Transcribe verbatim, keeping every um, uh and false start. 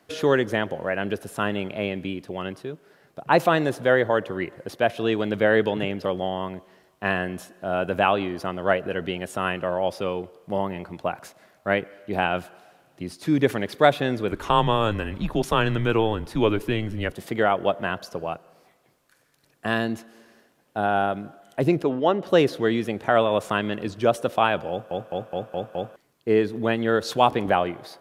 short example, right? I'm just assigning A and B to one and two. But I find this very hard to read, especially when the variable names are long and uh, the values on the right that are being assigned are also long and complex, right? You have these two different expressions with a comma and then an equal sign in the middle and two other things, and you have to figure out what maps to what. And um, I think the one place where using parallel assignment is justifiable is when you're swapping values,